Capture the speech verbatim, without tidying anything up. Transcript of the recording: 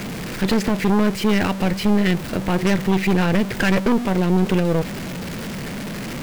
Această afirmație aparține patriarhului Filaret, care în Parlamentul European